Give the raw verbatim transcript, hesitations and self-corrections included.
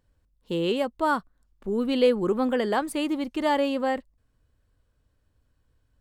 ஏயப்பா, பூவிலே உருவங்களெல்லாம் செய்து விற்கிறாரே இவர்!